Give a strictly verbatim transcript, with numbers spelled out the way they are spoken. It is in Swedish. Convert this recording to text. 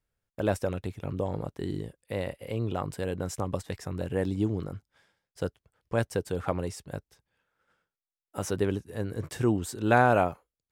Jag läste en artikel om dagen att i eh, England så är det den snabbast växande religionen. Så att på ett sätt så är shamanism ett, alltså det är väl en, en troslära